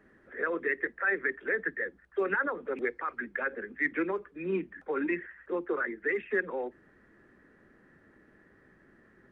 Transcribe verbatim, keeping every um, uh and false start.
held at a private residence. So none of them were public gatherings. You do not need police authorization or